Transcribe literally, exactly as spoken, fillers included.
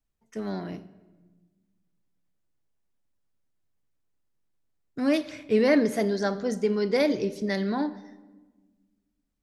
Exactement, ouais. Oui, et même ça nous impose des modèles et finalement,